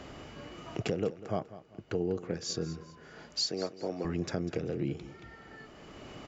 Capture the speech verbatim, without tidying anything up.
Gallop Park, Dover Crescent, Singapore Maritime Gallery.